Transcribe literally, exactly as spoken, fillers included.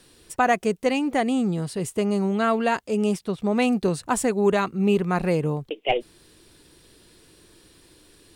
para que treinta niños estén en un aula en estos momentos, asegura Mir Marrero.